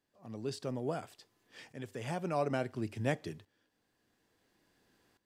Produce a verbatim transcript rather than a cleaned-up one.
on a list on the left. And if they haven't automatically connected,